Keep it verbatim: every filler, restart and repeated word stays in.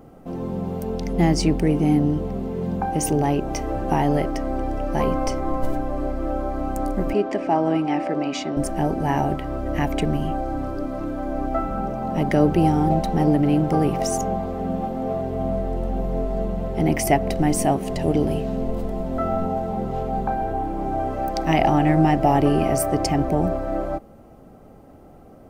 And as you breathe in this light, violet light, repeat the following affirmations out loud after me. I go beyond my limiting beliefs and accept myself totally. I honor my body as the temple